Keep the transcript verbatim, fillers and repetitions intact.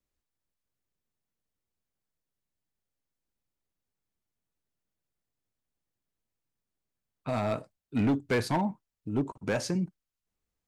Uh, Luc Besson? Luc Besson?